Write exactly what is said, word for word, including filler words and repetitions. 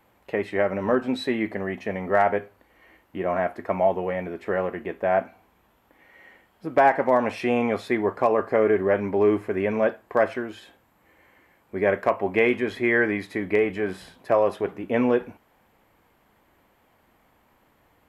In case you have an emergency, you can reach in and grab it. You don't have to come all the way into the trailer to get that. The back of our machine, you'll see we're color coded red and blue for the inlet pressures. We got a couple gauges here. These two gauges tell us what the inlet